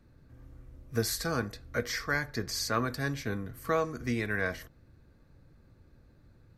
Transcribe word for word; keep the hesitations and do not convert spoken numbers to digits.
The stunt attracted some attention from the international